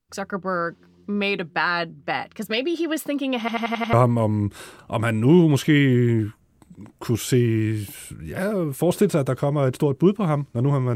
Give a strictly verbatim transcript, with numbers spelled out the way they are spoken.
Zuckerberg made a bad bet? Because maybe he was thinking ahead. Om, om, om han nu måske kunne se, ja, forestille sig, at der kommer et stort bud på ham, når nu han